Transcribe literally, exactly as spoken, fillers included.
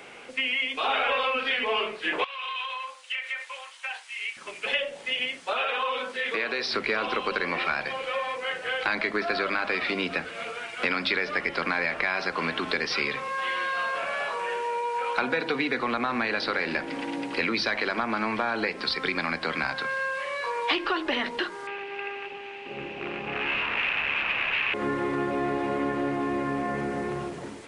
E adesso che altro potremo fare? Anche questa giornata è finita e non ci resta che tornare a casa come tutte le sere. Alberto vive con la mamma e la sorella e lui sa che la mamma non va a letto se prima non è tornato. Ecco Alberto.